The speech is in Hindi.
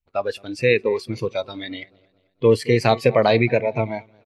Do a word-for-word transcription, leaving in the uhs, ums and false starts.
था बचपन से, तो उसमें सोचा था मैंने। तो उसके हिसाब से पढ़ाई भी कर रहा था मैं।